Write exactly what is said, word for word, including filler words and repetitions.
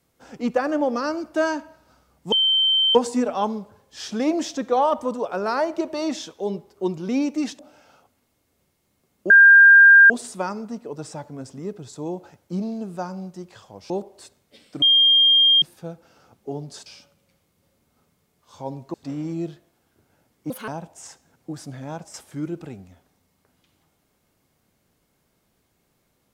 In diesen Momenten, wo es dir am schlimmsten geht, wo du alleine bist und, und leidest, auswendig, oder sagen wir es lieber so, inwendig kannst Gott rufen und kann Gott dir ins Herz, aus dem Herz vorbringen.